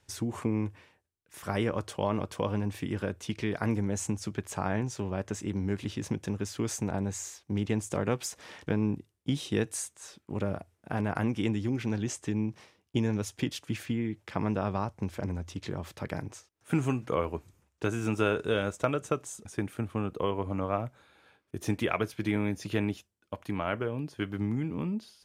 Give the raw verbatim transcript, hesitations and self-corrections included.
versuchen, freie Autoren, Autorinnen für ihre Artikel angemessen zu bezahlen, soweit das eben möglich ist mit den Ressourcen eines Medien-Startups. Wenn ich jetzt oder eine angehende Jungjournalistin Ihnen was pitcht, wie viel kann man da erwarten für einen Artikel auf Tag eins? fünfhundert Euro. Das ist unser äh, Standardsatz, das sind fünfhundert Euro Honorar. Jetzt sind die Arbeitsbedingungen sicher nicht optimal bei uns. Wir bemühen uns,